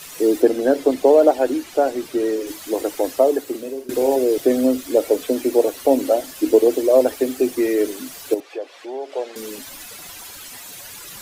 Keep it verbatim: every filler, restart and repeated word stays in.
eh, terminar con todas las aristas y que los responsables primero de todo tengan la sanción que corresponda, y por otro lado la gente que, que actuó con